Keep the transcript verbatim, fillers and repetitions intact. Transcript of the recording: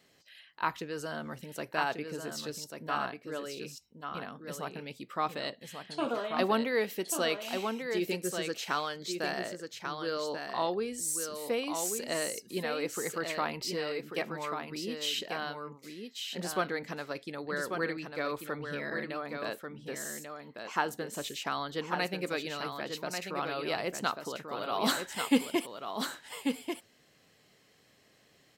activism or things like that activism because it's just like not because really it's just not you know really, it's not going to make you profit. You know, it's not going to totally. make you profit. I wonder if it's totally. like I wonder do you if think this like, is a challenge do you that think this is a challenge we'll that always will face always uh, you know if we're if we're trying to uh, you know, if we're, get if we're more trying reach to get um, more reach I'm just wondering kind of like you know where where do we go from here knowing that from here knowing that has been such a challenge. And when I think about you know like Veg Fest Toronto, yeah, it's not political at all. It's not political at all.